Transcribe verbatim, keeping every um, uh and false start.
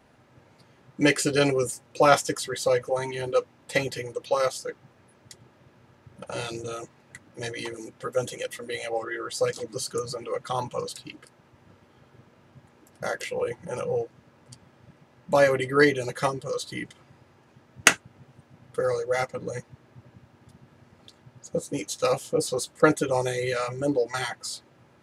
mix it in with plastics recycling, you end up tainting the plastic, and uh, maybe even preventing it from being able to be recycled. This goes into a compost heap, actually, and it will biodegrade in a compost heap fairly rapidly. So that's neat stuff. This was printed on a uh, Mendel Max.